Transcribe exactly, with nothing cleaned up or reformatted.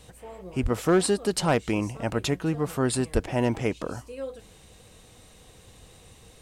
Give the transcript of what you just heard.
He prefers it to typing, and particularly prefers it to pen and paper.